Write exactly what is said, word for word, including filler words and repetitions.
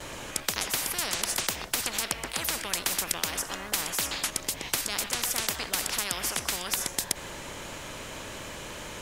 At first, we can have everybody improvise on a race. Now, it does sound a bit like chaos, of course,